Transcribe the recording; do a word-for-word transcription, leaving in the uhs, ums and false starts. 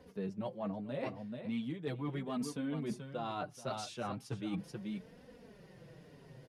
If there's not one on there, on there near you, there will be one soon with uh, such um, severe, severe